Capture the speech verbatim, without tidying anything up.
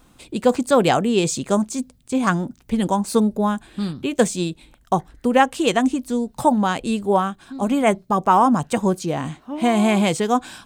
伊搁去做料理的是讲，即即项譬如讲笋干，嗯，你就是。哦，除了去会当去煮控嘛以外，哦，你来包包啊嘛足好食，嘿嘿嘿，所以讲